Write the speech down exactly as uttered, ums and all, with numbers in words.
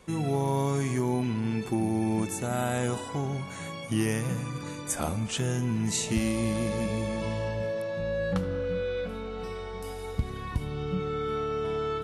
我永不在乎，也藏真心。